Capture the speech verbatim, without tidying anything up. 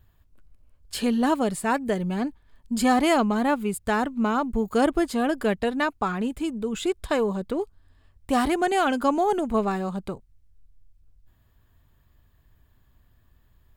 છેલ્લા વરસાદ દરમિયાન જ્યારે અમારા વિસ્તારમાં ભૂગર્ભજળ ગટરના પાણીથી દૂષિત થયું હતું ત્યારે મને અણગમો અનુભવાયો હતો.